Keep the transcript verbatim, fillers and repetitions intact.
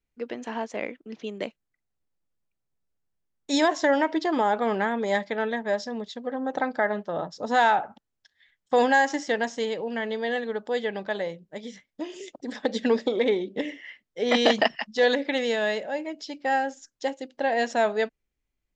¿Qué pensás hacer el fin de? Iba a hacer una pijamada con unas amigas que no les veo hace mucho, pero me trancaron todas. O sea, fue una decisión así, unánime en el grupo y yo nunca leí. Aquí, tipo, yo nunca leí. Y yo le escribí hoy, oigan chicas, ya estoy, tra- o sea, voy a